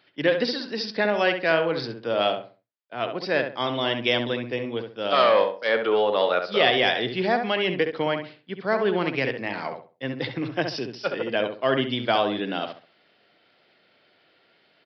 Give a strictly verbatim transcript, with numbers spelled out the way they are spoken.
You know, this is this is kind of like uh, what is it? The uh, what's that online gambling thing with the oh FanDuel and all that stuff? Yeah, yeah. If you have money in Bitcoin, you probably want to get it now, unless it's you know already devalued enough.